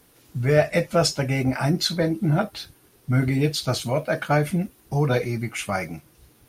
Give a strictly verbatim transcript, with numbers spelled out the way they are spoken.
Wer etwas dagegen einzuwenden hat, möge jetzt das Wort ergreifen oder ewig schweigen.